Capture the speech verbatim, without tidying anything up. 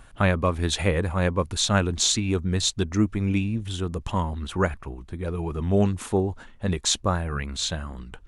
High above his head, high above the silent sea of mist, the drooping leaves of the palms rattled together with a mournful and expiring sound.